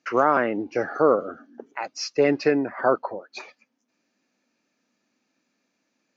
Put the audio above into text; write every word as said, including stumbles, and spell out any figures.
shrine to her at Stanton Harcourt.